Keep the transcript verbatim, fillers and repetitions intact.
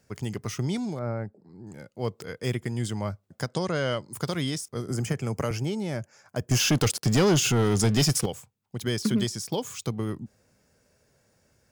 книга «Пошумим» от Эрика Ньюзема, которая, в которой есть замечательное упражнение «Опиши то, что ты делаешь, за десять слов». У тебя есть всего десять слов, чтобы